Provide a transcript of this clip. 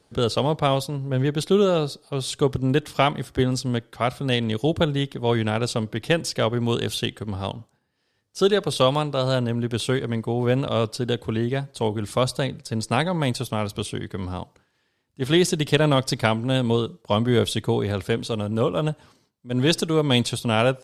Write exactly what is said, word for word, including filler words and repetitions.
bedre sommerpausen, men vi har besluttet os at skubbe den lidt frem i forbindelse med kvartfinalen i Europa League, hvor United som bekendt skal op imod F C København. Tidligere på sommeren, der havde jeg nemlig besøg af min gode ven og tidligere kollega, Torgild Fosdal, til en snak om Manchester Uniteds besøg i København. De fleste de kender nok til kampene mod Brøndby og F C K i halvfemserne og nullerne, men vidste du, at Manchester United